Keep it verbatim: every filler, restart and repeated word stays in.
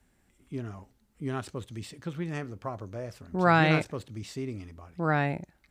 you know, you're not supposed to be, because we didn't have the proper bathroom. So right. You're not supposed to be seating anybody. Right.